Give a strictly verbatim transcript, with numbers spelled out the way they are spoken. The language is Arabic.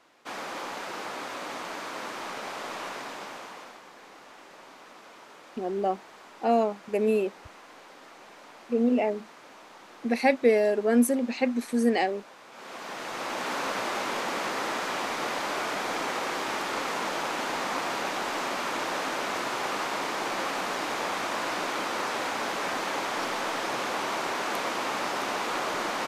والله. اه جميل. جميل قوي. بحب رابنزل وبحب فوزن قوي.